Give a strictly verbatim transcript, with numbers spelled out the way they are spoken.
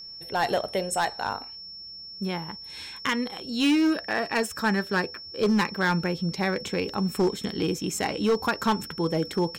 like little things like that. Yeah. And you, uh, as kind of like in that groundbreaking territory, unfortunately, as you say, you're quite comfortable though talking